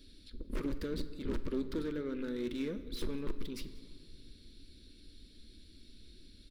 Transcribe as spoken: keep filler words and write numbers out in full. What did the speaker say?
Frutas y los productos de la ganadería son los principales